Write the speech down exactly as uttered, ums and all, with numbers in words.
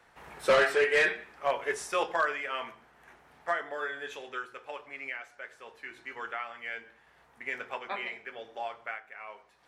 Sorry, say again? Oh, it's still part of the, um, probably more initial, there's the public meeting aspect still too, so people are dialing in, beginning the public okay. meeting, then we'll log back out.